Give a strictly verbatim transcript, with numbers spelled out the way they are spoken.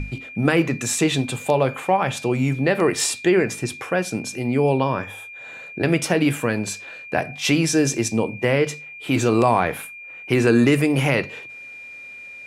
made a decision to follow Christ, or you've never experienced his presence in your life, let me tell you, friends, that Jesus is not dead, he's alive. He's a living head.